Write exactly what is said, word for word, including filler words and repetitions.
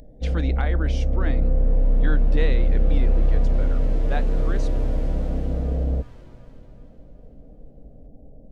for the Irish Spring, your day immediately gets better. That crisp